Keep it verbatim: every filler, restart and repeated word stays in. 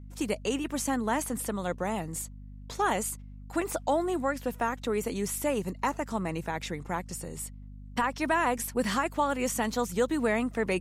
fifty to eighty percent less than similar brands. Plus, Quince only works with factories that use safe and ethical manufacturing practices. Pack your bags with high-quality essentials you'll be wearing for vacation.